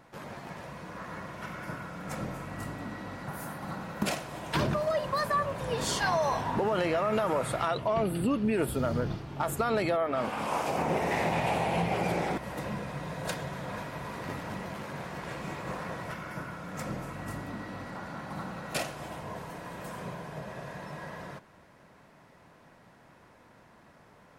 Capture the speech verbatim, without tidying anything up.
بابا نگران نباش، الان زود میرسونم، اصلا نگران نباش.